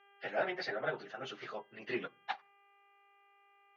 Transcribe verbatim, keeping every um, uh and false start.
Generalmente se nombra utilizando el sufijo nitrilo.